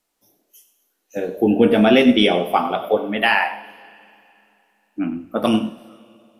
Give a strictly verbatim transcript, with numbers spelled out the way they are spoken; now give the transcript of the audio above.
เออคุณควรจะมาเล่นเดี่ยวฝั่งละคนไม่ได้อืมก็ต้อง